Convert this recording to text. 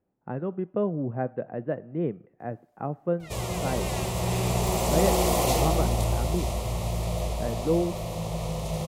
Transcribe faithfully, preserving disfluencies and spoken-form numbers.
I know people who have the exact name as Alphonse Syed, Syed Mohamed Amin, and Low